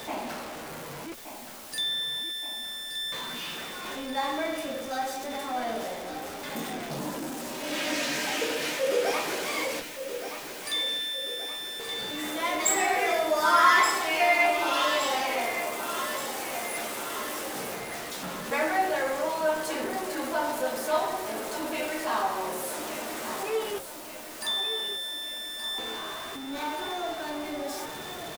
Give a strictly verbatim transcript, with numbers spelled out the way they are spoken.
Remember to flush the toilet.